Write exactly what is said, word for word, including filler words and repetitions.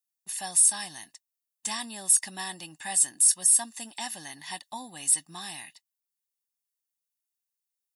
fell silent. Daniel's commanding presence was something Evelyn had always admired.